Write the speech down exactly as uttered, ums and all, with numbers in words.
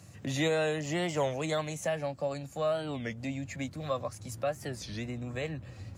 J'ai, j'ai, j'ai envoyé un message encore une fois au mec de YouTube et tout, on va voir ce qui se passe, j'ai des nouvelles.